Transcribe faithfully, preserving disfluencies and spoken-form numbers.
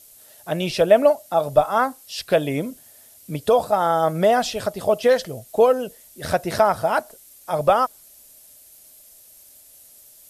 אני אשלם לו ארבעה שקלים מתוך המאה חתיכות שיש לו. כל חתיכה אחת, ארבעה.